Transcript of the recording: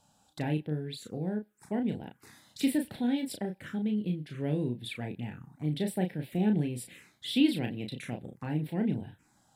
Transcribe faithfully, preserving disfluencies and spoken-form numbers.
diapers, or formula. She says clients are coming in droves right now, and just like her families, she's running into trouble buying formula.